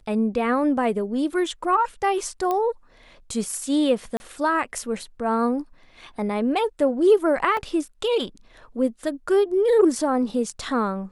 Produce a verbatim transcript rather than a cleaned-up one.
and down by the weaver's croft I stole, to see if the flax were sprung, and I met the weaver at his gate, with the good news on his tongue.